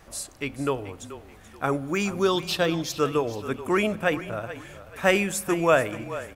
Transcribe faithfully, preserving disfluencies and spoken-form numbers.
ignored. And we will change the law. The Green Paper paves the way